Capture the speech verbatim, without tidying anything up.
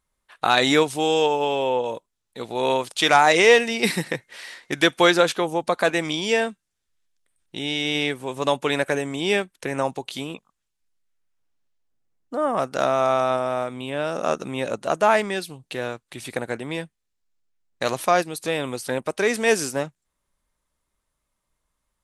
Aí eu vou, eu vou tirar ele e depois eu acho que eu vou pra academia e vou, vou dar um pulinho na academia, treinar um pouquinho. Não, a da minha, a minha, a Dai mesmo, que é a que fica na academia. Ela faz meus treinos, meus treinos é pra três meses, né?